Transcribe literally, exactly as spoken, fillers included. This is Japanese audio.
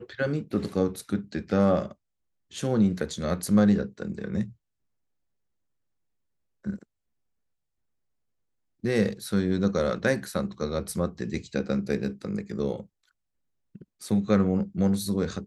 ピラミッドとかを作ってた商人たちの集まりだったんだよね。うんで、そういう、だから大工さんとかが集まってできた団体だったんだけど、そこからもの、ものすごい発